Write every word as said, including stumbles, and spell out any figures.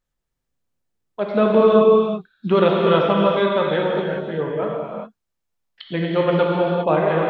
मतलब जो रस, रसम वगैरह सब है वो तो घर पे ही होगा, लेकिन जो मतलब वो